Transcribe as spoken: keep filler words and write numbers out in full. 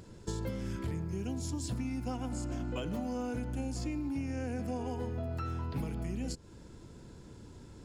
Rindieron sus vidas, baluarte sin miedo, mártires.